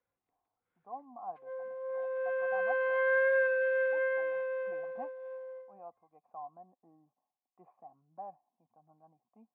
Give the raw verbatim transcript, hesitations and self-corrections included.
De arbetar med språk fast på ett annat sätt. Och så blev det. Och jag tog examen i december nittonhundranittio.